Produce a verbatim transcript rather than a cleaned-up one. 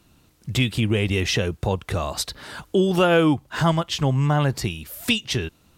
Dukey Radio Show podcast. Although How Much Normality featured